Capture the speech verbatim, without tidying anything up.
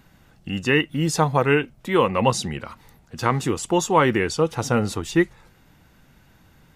이제 이상화를 뛰어넘었습니다. 잠시 후 스포츠와이드에서 자세한 소식